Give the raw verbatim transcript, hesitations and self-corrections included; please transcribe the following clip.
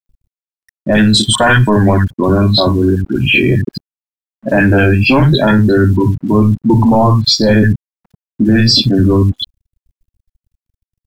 And subscribe for more tutorials. I really appreciate it. And uh, if you want to enter book, book, bookmarks that this, you can go